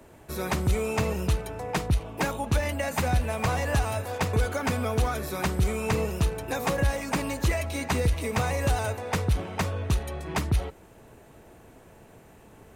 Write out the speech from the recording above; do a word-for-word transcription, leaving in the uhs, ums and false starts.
On you. Nakupenda sana my love. Weka mimi once on you. Nafurahi ukinicheki cheki my love.